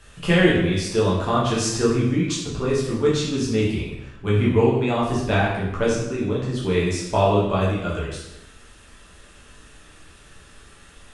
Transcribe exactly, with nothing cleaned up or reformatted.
He carried me, still unconscious, till he reached the place for which he was making, when he rolled me off his back and presently went his ways, followed by the others.